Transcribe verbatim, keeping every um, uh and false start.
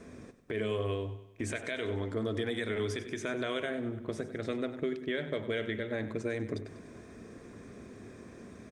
Pero quizás, claro, como que uno tiene que reducir quizás la hora en cosas que no son tan productivas para poder aplicarlas en cosas importantes.